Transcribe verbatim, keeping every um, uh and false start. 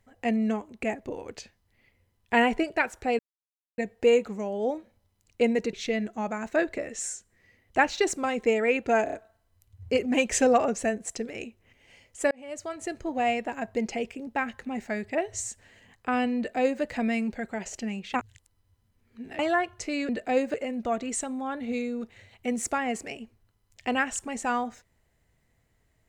and not get bored. And I think that's played a big role in the decision of our focus. That's just my theory, but it makes a lot of sense to me. So here's one simple way that I've been taking back my focus and overcoming procrastination. I like to over embody someone who inspires me and ask myself,